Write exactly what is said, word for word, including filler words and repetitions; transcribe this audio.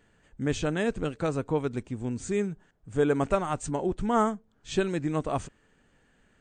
משנה את מרכז הכובד לכיוון סין ולמתן עצמאות מה של מדינות אפריקה.